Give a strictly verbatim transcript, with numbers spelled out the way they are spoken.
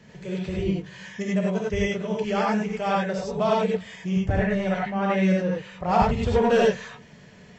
നിന്റെ മുഖത്തേക്ക് നോക്കി ആനന്ദിക്കാനുള്ള സൗഭാഗ്യം ഈ തരണേ റഹ്മാനേ എന്ന് പ്രാർത്ഥിച്ചുകൊണ്ട്